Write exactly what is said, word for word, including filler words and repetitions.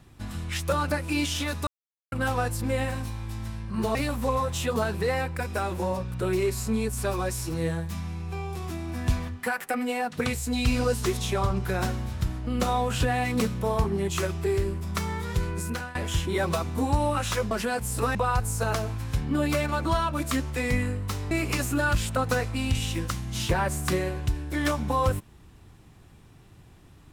Что-то ищет он во тьме моего человека, того, кто ей снится во сне. Как-то мне приснилась девчонка, но уже не помню черты. Знаешь, я могу ошибаться, но ей могла быть и ты. И из нас что-то ищет счастье, любовь.